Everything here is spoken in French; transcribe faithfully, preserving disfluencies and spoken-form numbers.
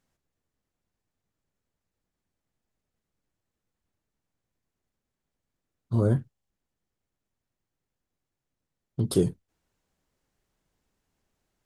Ouais, ok.